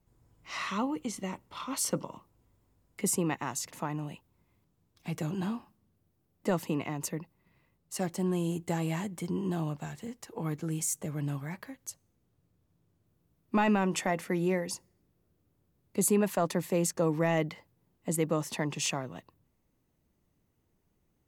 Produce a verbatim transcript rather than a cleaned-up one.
How is that possible? Cosima asked finally. I don't know, Delphine answered. Certainly, Dayad didn't know about it, or at least there were no records. My mom tried for years. Cosima felt her face go red as they both turned to Charlotte.